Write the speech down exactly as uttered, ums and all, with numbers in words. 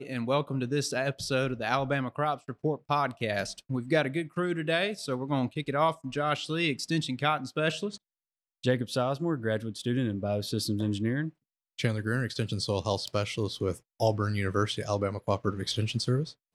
and welcome to this episode of the Alabama Crops Report podcast. We've got a good crew today, so we're going to kick it off with Josh Lee, Extension Cotton Specialist. Jacob Sizemore, graduate student in Biosystems Engineering. Chandler Gruner, Extension Soil Health Specialist with Auburn University Alabama Cooperative Extension Service.